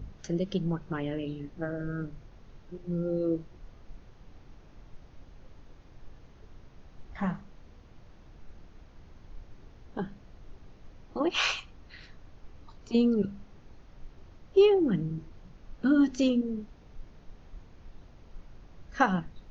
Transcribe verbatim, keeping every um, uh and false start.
ฉันจะกินหมดไหมอะไรอย่างเงี้ยเออเออค่ะอ่ะโอ้ยจริงพี่เหมือนเออจริงค่ะ